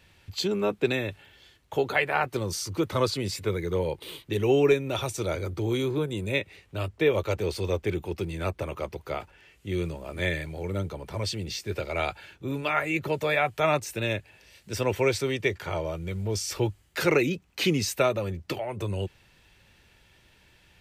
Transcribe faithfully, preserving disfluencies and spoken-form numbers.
中になってね公開だってのをすごい楽しみにしてたんだけど、で老練なハスラーがどういう風にねなって若手を育てることになったのかとかいうのがね、もう俺なんかも楽しみにしてたから、うまいことやったなっつってね。でそのフォレスト・ウィテカーはねもうそっから一気にスターダムにドーンと乗って